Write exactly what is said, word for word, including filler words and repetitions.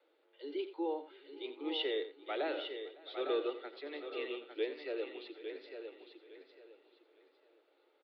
El disco incluye baladas, solo dos canciones tienen influencia de música.